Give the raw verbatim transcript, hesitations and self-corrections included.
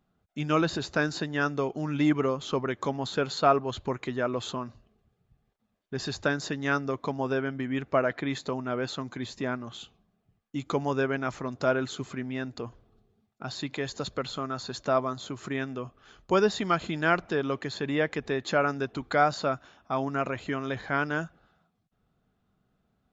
y no les está enseñando un libro sobre cómo ser salvos porque ya lo son. Les está enseñando cómo deben vivir para Cristo una vez son cristianos y cómo deben afrontar el sufrimiento. Así que estas personas estaban sufriendo. Puedes imaginarte lo que sería que te echaran de tu casa a una región lejana